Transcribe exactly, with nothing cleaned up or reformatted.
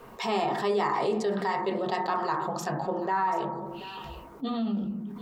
แผ่ขยายจนกลายเป็นวัฒกรรมหลักของสังคมได้อืม